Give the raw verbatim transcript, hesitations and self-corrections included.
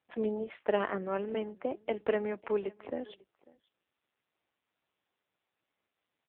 administra anualmente el Premio Pulitzer.